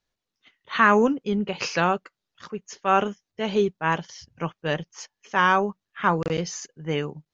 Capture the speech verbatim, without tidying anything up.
Rhawn, ungellog, chwitffordd, deheubarth, Robert, llaw, hawys, Dduw.